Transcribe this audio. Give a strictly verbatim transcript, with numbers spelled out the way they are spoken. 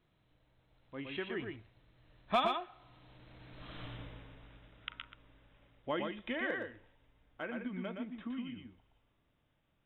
Why are you shivering? Huh? Why are you scared? I didn't do nothing to you.